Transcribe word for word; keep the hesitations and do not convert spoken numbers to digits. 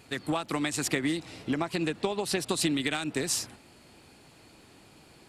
De cuatro meses que vi, la imagen de todos estos inmigrantes